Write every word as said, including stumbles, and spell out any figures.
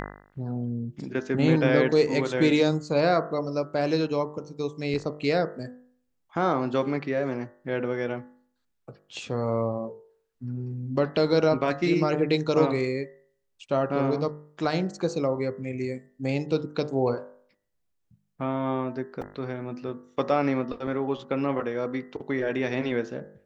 हम्म। जैसे नहीं मेरा मतलब कोई एड्स गूगल एड्स। एक्सपीरियंस है आपका, मतलब पहले जो जॉब करते थे उसमें ये सब किया है आपने? हाँ जॉब में किया है मैंने ऐड वगैरह। अच्छा। बट अगर आप बाकी डिजिटल मार्केटिंग हाँ करोगे, स्टार्ट करोगे, तो हाँ आप क्लाइंट्स कैसे लाओगे अपने लिए? मेन तो दिक्कत वो है। हाँ दिक्कत तो है, मतलब पता नहीं, मतलब मेरे को कुछ करना पड़ेगा, अभी तो कोई आइडिया है नहीं वैसे।